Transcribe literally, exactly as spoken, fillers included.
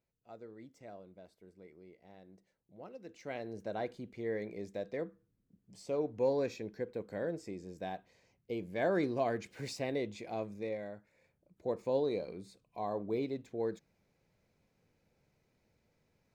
other retail investors lately, and one of the trends that I keep hearing is that they're so bullish in cryptocurrencies is that a very large percentage of their portfolios are weighted towards